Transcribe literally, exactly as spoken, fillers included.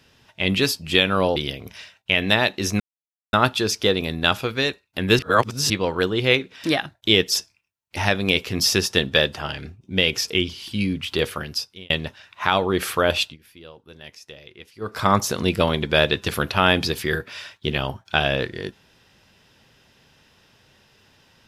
and just general being. And that is not just getting enough of it, and this people really hate. Yeah. It's having a consistent bedtime makes a huge difference in how refreshed you feel the next day. If you're constantly going to bed at different times, if you're, you know, uh,